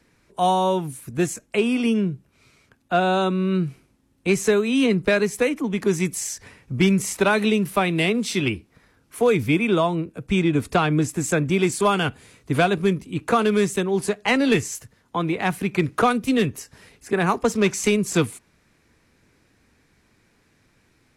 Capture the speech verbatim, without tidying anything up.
of this ailing um, S O E and parastatal, because it's been struggling financially for a very long period of time. Mister Sandile Swana, development economist and also analyst on the African continent. He's going to help us make sense of